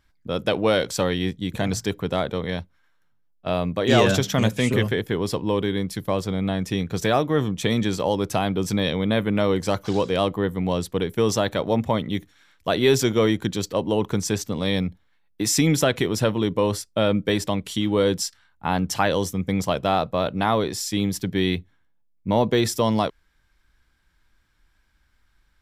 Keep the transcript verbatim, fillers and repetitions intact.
that that works. Sorry, you you kind of stick with that, don't you? Um, but yeah, yeah, I was just trying yeah, to think sure. if if it was uploaded in two thousand nineteen, because the algorithm changes all the time, doesn't it? And we never know exactly what the algorithm was. But it feels like at one point, you like years ago, you could just upload consistently, and it seems like it was heavily both um, based on keywords and titles and things like that. But now it seems to be more based on like